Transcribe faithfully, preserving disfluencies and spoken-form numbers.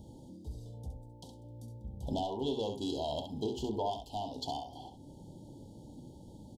And now rid of the uh, butcher block countertop.